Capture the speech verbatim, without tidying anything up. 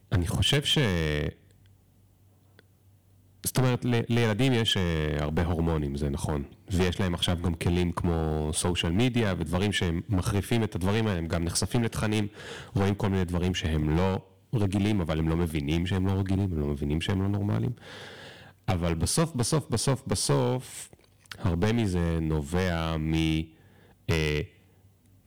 אני חושב ש... זאת אומרת, ל- לילדים יש uh, הרבה הורמונים, זה נכון. ויש להם עכשיו גם כלים כמו סושיאל מדיה, ודברים שהם מחריפים את הדברים האלה, הם גם נחשפים לתכנים, רואים כל מיני דברים שהם לא רגילים, אבל הם לא מבינים שהם לא רגילים, הם לא מבינים שהם לא נורמליים. אבל בסוף, בסוף, בסוף, בסוף, הרבה מזה נובע